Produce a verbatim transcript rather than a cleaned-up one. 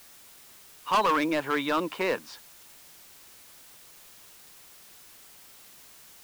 Hollering at her young kids.